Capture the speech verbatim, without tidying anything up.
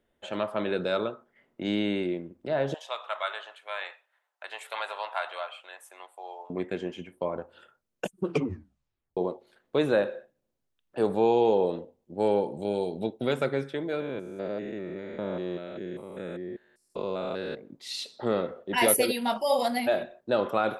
chamar a família dela. E, e aí a gente lá trabalha, a gente vai. A gente fica mais à vontade, eu acho, né? Se não for muita gente de fora. Boa. Pois é, eu vou. Vou, vou, vou conversar com esse tio meu. E Ah, pior que seria uma boa, né? é, não, claro